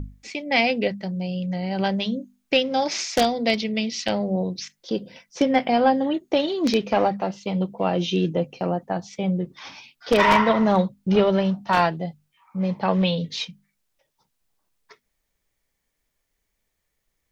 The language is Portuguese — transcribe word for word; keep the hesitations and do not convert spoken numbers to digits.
se nega também, né? Ela nem tem noção da dimensão, ou que se ne- ela não entende que ela está sendo coagida, que ela está sendo, querendo ou não, violentada mentalmente.